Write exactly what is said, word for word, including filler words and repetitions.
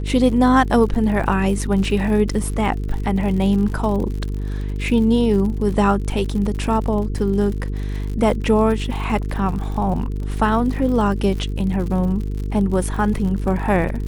She did not open her eyes when she heard a step and her name called. She knew, without taking the trouble to look, that George had come home, found her luggage in her room, and was hunting for her.